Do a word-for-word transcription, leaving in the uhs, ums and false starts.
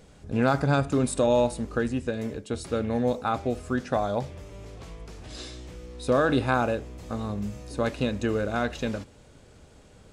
And you're not gonna have to install some crazy thing. It's just a normal Apple free trial. So I already had it, um, so I can't do it. I actually end up